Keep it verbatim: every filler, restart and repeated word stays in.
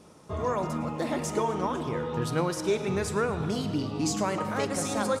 World, what the heck's going on here? There's no escaping this room. Maybe he's trying to fake us out.